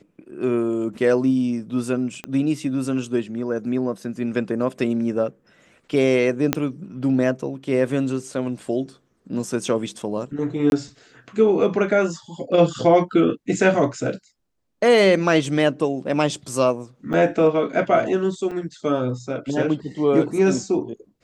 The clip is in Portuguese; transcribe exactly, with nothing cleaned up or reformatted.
uh, que é ali dos anos, do início dos anos dois mil, é de mil novecentos e noventa e nove, tem a minha idade, que é dentro do metal, que é Avenged Sevenfold. Não sei se já ouviste falar. Não conheço. Porque eu, eu, por acaso, ro- rock. Isso é rock, certo? É mais metal, é mais pesado. Metal rock. Epá, eu não sou muito fã, sabe, Não é percebes? muito a Eu tua. Sim. conheço.